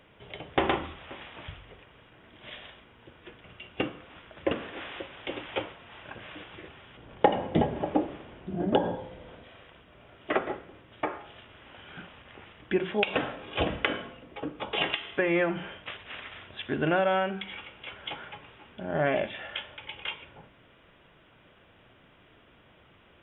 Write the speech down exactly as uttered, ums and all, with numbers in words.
Beautiful. Bam. Screw the nut on. Alright.